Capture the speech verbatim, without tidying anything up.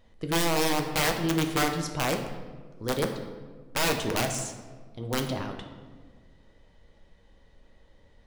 The very man quietly refilled his pipe, lit it, bowed to us, and went out.